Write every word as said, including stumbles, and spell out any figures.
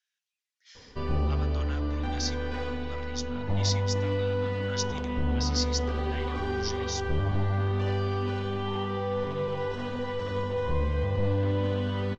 Abandona progressivament el modernisme i s'instal·la en un estil classicista d'aire burgès.